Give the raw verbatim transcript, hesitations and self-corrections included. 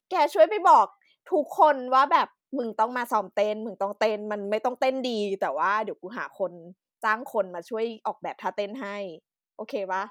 แกช่วยไปบอกทุกคนว่าแบบมึงต้องมาซ้อมเต้นมึงต้องเต้นมันไม่ต้องเต้นดีแต่ว่าเดี๋ยวกูหาคนจ้างคนมาช่วยออกแบบท่าเต้นให้โอเคปะ